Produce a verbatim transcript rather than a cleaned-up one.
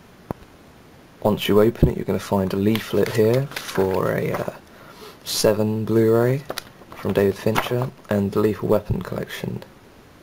Once you open it, you're going to find a leaflet here for a uh, Seven Blu-ray from David Fincher and the Lethal Weapon collection.